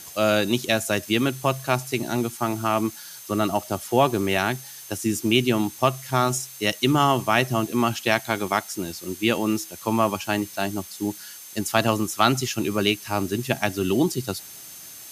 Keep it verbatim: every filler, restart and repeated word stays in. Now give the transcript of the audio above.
äh, nicht erst seit wir mit Podcasting angefangen haben, sondern auch davor gemerkt, dass dieses Medium Podcast ja immer weiter und immer stärker gewachsen ist und wir uns, da kommen wir wahrscheinlich gleich noch zu, in zwanzig zwanzig schon überlegt haben, sind wir, also lohnt sich das